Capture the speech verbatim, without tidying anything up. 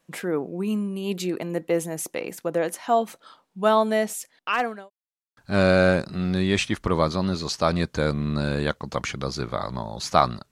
true. We need you in the business space, whether it's health, wellness, I don't know. E, jeśli wprowadzony zostanie ten, jak on tam się nazywa, no stan